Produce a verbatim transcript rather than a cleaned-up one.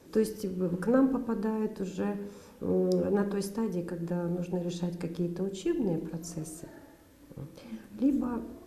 То есть к нам попадают уже на той стадии, когда нужно решать какие-то учебные процессы, либо